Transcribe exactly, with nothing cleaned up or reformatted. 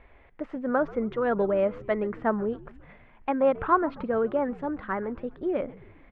This is the most enjoyable way of spending some weeks, and they had promised to go again sometime and take Edith.